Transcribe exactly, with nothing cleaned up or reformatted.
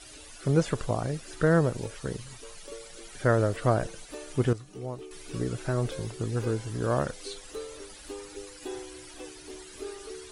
From this reply, experiment will free, if e'er thou try it, which is wont to be the fountain of the rivers of your arts.